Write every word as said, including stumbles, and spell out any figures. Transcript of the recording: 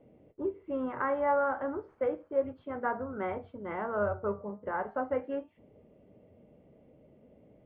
Enfim, aí ela, eu não sei se ele tinha dado match nela, foi o contrário, só sei que